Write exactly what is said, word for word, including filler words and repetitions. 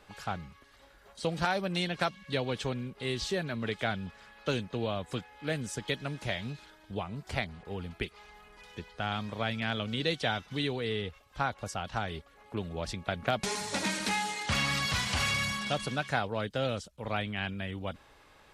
ำคัญส่งท้ายวันนี้นะครับเยาวชนเอเชียนอเมริกันตื่นตัวฝึกเล่นสเก็ตน้ำแข็งหวังแข่งโอลิมปิกติดตามรายงานเหล่านี้ได้จาก วี โอ เอ ภาคภาษาไทยกรุงวอชิงตันครับครับสำนักข่าวรอยเตอร์สรายงานในวัน